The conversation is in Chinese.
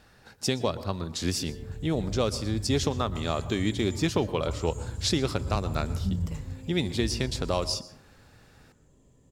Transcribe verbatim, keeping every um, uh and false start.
监管他们执行。因为我们知道，其实接受难民啊，对于这个接受国来说是一个很大的难题，因为你这牵扯到起。